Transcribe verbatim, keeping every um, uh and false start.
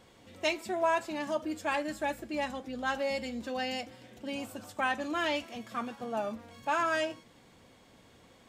Thanks for watching. I hope you try this recipe. I hope you love it, enjoy it. Please subscribe and like and comment below. Bye.